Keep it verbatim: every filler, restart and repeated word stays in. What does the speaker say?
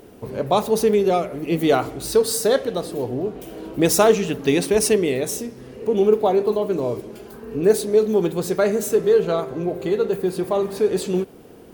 Basta você enviar, enviar o seu C E P da sua rua, mensagem de texto, S M S, para o número quarenta e noventa e nove. Nesse mesmo momento, você vai receber já um ok da Defesa Civil falando que esse número